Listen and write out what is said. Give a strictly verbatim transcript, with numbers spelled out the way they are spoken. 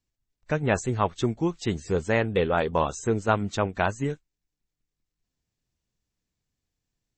Các nhà sinh học Trung Quốc chỉnh sửa gen để loại bỏ xương răm trong cá giếc.